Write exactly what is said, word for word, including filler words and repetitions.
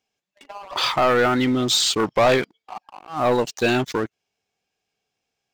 Hieronymus survived all of them for